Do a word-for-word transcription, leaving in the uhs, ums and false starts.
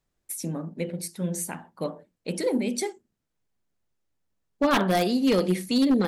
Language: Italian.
Mi è piaciuto un sacco. E tu invece? Guarda, io di film